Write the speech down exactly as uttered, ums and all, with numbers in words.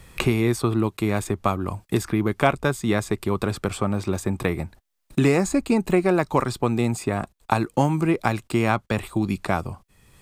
que eso es lo que hace Pablo. Escribe cartas y hace que otras personas las entreguen. Le hace que entregue la correspondencia al hombre al que ha perjudicado.